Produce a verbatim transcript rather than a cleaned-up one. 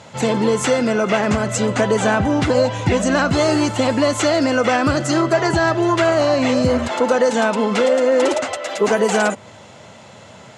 T'es blessé, mais le bail menti ou qu'a désabouvé. Je dis la vérité, blessé, mais le bail menti ou qu'a désabouvé. Ou qu'a désabouvé, ou qu'a désabouvé.